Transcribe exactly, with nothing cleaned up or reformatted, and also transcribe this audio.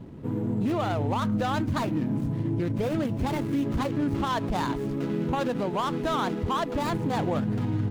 You are Locked On Titans, your daily Tennessee Titans podcast, part of the Locked On Podcast Network.